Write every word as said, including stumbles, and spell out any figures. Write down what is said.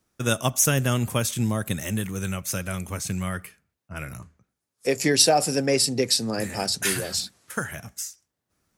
The upside down question mark and ended with an upside down question mark. I don't know. If you're south of the Mason-Dixon line, possibly yes. Perhaps.